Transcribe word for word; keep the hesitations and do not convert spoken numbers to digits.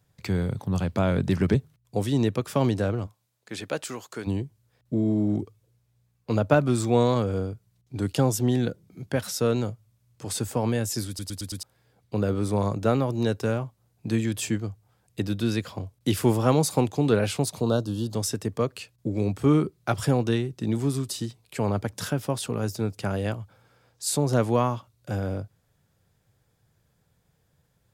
que, qu'on n'aurait pas développé. On vit une époque formidable que j'ai pas toujours connue, où on n'a pas besoin euh, de quinze mille personnes pour se former à ces outils. On a besoin d'un ordinateur, de YouTube et de deux écrans. Il faut vraiment se rendre compte de la chance qu'on a de vivre dans cette époque où on peut appréhender des nouveaux outils qui ont un impact très fort sur le reste de notre carrière sans avoir... Euh,